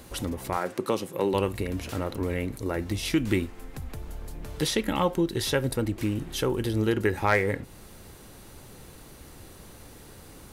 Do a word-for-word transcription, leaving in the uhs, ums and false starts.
Number five, because of a lot of games are not running like they should be. The signal output is seven twenty p, so it is a little bit higher.